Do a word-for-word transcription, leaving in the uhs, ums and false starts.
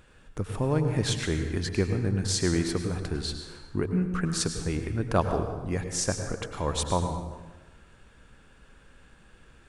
The following history is given in a series of letters, written principally in a double yet separate correspondence.